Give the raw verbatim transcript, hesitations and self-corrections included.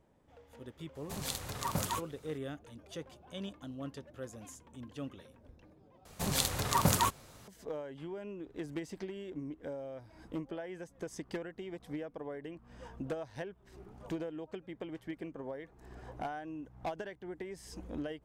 For the people, patrol the area and check any unwanted presence in Jonglei. Uh, U N is basically uh, implies the security which we are providing, the help to the local people which we can provide, and other activities like